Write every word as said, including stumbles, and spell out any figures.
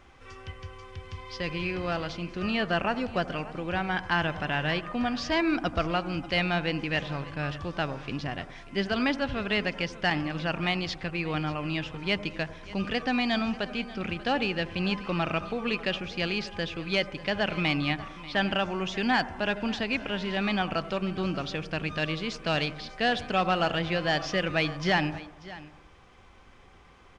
Seguiu a la sintonia de Ràdio quatre, el programa Ara per Ara, i comencem a parlar d'un tema ben divers al que escoltàveu fins ara. Des del mes de febrer d'aquest any, els armenis que viuen a la Unió Soviètica, concretament en un petit territori definit com a República Socialista Soviètica d'Armènia, s'han revolucionat per aconseguir precisament el retorn d'un dels seus territoris històrics, que es troba a la regió d'Azerbaidjan.